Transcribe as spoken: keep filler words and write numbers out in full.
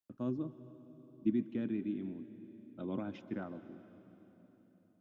طازة دي بتجري ريقي موت، فبروح اشتري على طول.